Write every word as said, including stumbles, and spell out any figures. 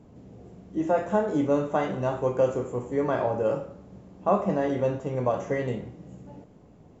if I can't even find enough workers to fulfil my order how can I even think about training